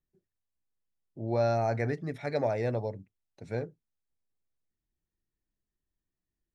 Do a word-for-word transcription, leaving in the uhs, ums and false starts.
وعجبتني في حاجه معينه برضو. انت فاهم؟